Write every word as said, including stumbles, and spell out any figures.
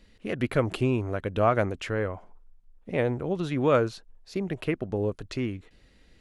He had become keen, like a dog on the trail, and, old as he was, seemed incapable of fatigue.